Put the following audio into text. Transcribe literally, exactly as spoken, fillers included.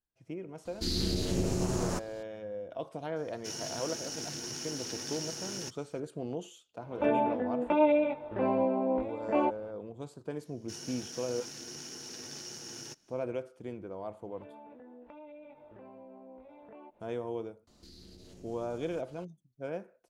كتير مثلًا آآ أكتر حاجة يعني هاقول لك مثلًا آخر حاجتين شُفتهم مثلًا مسلسل اسمه النُص بتاع أحمد أمين لو عارفه، و ومسلسل تاني اسمه prestige طالع دلوقتي طالع دلوقتي trend لو عارفه برضه. أيوه هو ده. وغير الأفلام والمسلسلات